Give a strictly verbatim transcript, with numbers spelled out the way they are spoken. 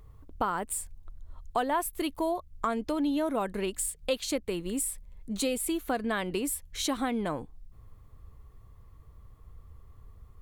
पाच ऑलास्त्रिको आंतोनियो रॉड्रिग्ज एकशे तेवीस जेसी फर्नांडिस शहाण्णव